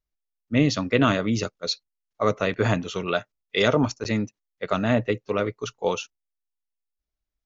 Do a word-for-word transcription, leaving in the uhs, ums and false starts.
Mees on kena ja viisakas, aga ta ei pühendu sulle, ei armasta sind ega näe teid tulevikus koos.